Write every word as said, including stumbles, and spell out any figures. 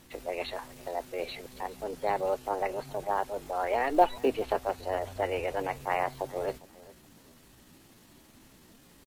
Tényleges a településen szempontjából, ott van a legrosszabb állapotban a járda. Pici szakasz elég ez a megpályázható.